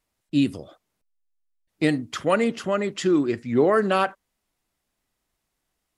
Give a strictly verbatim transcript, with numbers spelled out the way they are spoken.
evil. In twenty twenty-two, if you're not